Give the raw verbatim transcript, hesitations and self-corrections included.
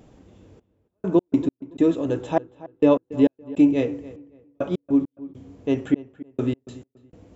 I won't go into details on the type of layout they are looking at, but it would be and pre-service.